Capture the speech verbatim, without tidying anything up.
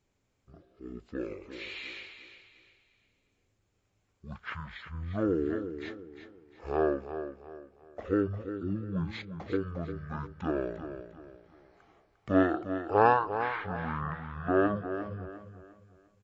of us, which is not how com always commonly done, but actually local